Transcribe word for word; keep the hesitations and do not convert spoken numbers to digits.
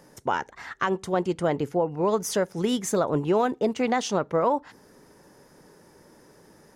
spot ang twenty twenty-four World Surf League sa La Union International Pro